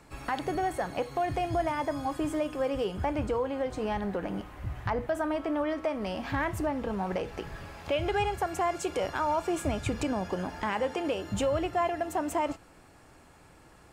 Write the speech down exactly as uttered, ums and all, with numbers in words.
അടുത്ത ദിവസം എപ്പോഴത്തെയും പോലെ ആദം ഓഫീസിലേക്ക് വരികയും തൻ്റെ ജോലികൾ ചെയ്യാനും തുടങ്ങി. അല്പസമയത്തിനുള്ളിൽ തന്നെ ഹാൻസ് ബെൻഡറും അവിടെ എത്തി. രണ്ടുപേരും സംസാരിച്ചിട്ട് ആ ഓഫീസിനെ ചുറ്റി നോക്കുന്നു. ആദത്തിൻ്റെ ജോലിക്കാരോടും സംസാരിച്ചു